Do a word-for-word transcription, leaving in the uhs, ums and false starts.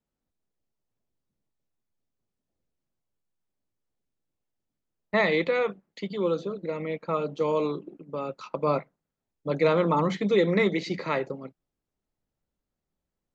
হ্যাঁ, এটা ঠিকই বলেছো। গ্রামের খাওয়া জল বা খাবার বা গ্রামের মানুষ কিন্তু এমনিই বেশি খায় তোমার।